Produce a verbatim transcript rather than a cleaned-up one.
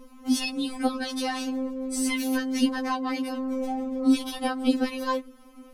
ये new normal क्या है? सिर्फ फतेह बता पाएगा, लेकिन अपने परिवार